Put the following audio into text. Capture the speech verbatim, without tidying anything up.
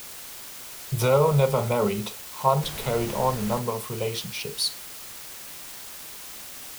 Though never married, Hunt carried on a number of relationships.